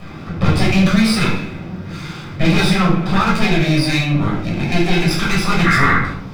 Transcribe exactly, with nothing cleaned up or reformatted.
but to increasing. Because, you know, quantitative easing, it, it, it's, it's like a drug.